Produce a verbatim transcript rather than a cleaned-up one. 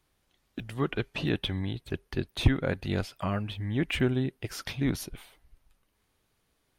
It would appear to me that the two ideas aren't mutually exclusive.